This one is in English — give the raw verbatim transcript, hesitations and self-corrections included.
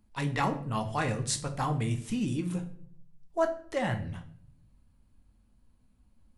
I doubt not whilst but thou may thieve. What then?